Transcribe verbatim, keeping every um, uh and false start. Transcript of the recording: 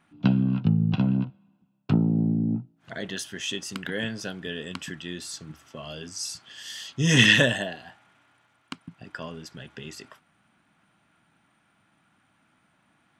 Alright, just for shits and grins, I'm going to introduce some fuzz. Yeah! I call this my basic